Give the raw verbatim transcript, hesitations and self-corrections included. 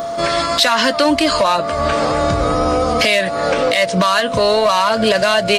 चाहतों के ख्वाब, फिर एतबार को आग लगा दे।